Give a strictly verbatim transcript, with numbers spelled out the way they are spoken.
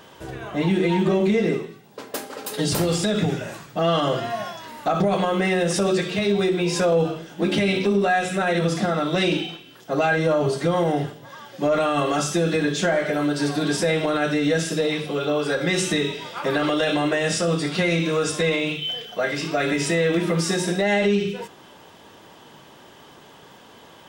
and you and you go get it. It's real simple. Um, I brought my man Soldier K with me, so we came through last night. It was kind of late. A lot of y'all was gone, but um, I still did a track, and I'm gonna just do the same one I did yesterday for those that missed it. And I'm gonna let my man Soldier K do his thing. Like like they said, we from Cincinnati.